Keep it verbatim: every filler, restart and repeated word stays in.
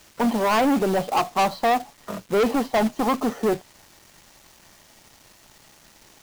und reinigen das Abwasser, welches dann zurückgeführt